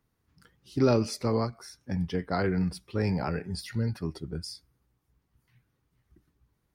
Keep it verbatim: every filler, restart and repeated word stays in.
Hilal Slovak's and Jack Irons's playing are instrumental to this.